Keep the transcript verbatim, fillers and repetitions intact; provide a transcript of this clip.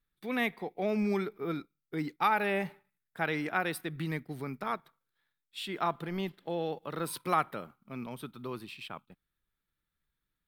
spune că omul îl, îi are, care îi are este binecuvântat și a primit o răsplată în o sută douăzeci și șapte.